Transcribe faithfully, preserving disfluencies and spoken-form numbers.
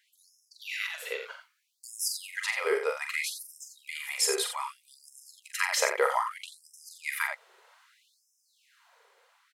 And in particular, the, the case of B visas, well, the tech sector harmed the effect.